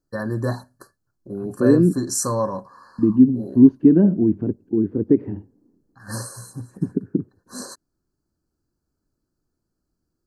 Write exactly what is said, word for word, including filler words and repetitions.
يعني ضحك وفاهم حرفيا في إثارة بيجيب و... فلوس كده ويفرت... ويفرتكها.